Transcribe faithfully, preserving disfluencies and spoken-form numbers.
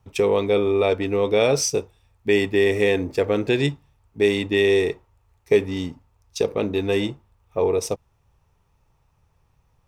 cewalngal laabi nogas ɓeyde hen capantati ɓeyde kadi capanɗe nayi hawra sappo